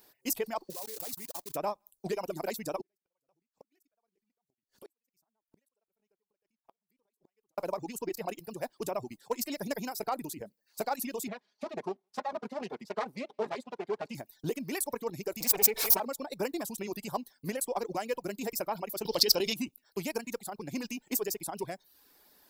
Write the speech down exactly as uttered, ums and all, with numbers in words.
इस खेत में आप उगाओगे राइस व्हीट आपको ज्यादा उगेगा, मतलब यहाँ राइस व्हीट ज्यादा पैदावार होगी, उसको बेच के हमारी इनकम जो है वो ज्यादा होगी। और इसके लिए कहीं ना कहीं ना सरकार भी दोषी है। सरकार इसलिए दोषी है क्योंकि देखो सरकार प्रोक्योर नहीं करती, सरकार व्हीट और राइस को प्रोक्योर करती है लेकिन मिलेट्स को प्रोक्योर नहीं करती, जिस वजह से फार्मर्स को ना एक गारंटी महसूस नहीं होती कि हम मिलेट्स को अगर उगाएंगे तो गारंटी है कि सरकार हमारी फसल को परचेज करेगी ही। तो ये गारंटी जब किसान को नहीं मिलती, इस वजह से किसान जो है